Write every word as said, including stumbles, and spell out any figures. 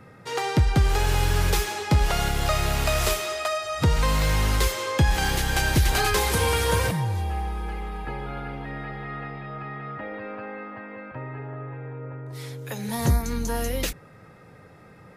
Remember